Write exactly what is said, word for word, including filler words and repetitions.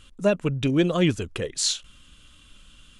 That would do in either case.